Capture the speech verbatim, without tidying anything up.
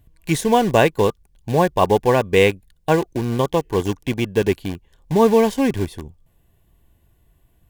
কিছুমান বাইকত মই পাব পৰা বেগ আৰু উন্নত প্ৰযুক্তিবিদ্যা দেখি মই বৰ আচৰিত হৈছোঁ।